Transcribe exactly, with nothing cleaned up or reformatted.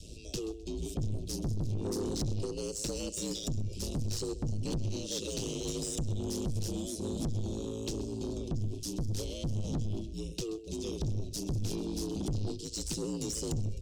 Get you to me,